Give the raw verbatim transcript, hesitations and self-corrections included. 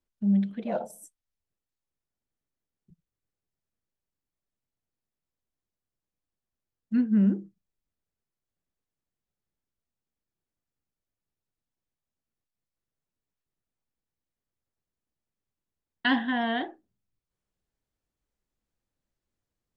Tô muito curiosa. Uhum. Aham.